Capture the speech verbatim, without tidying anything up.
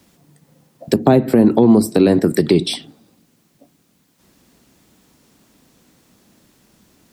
The pipe ran almost the length of the ditch.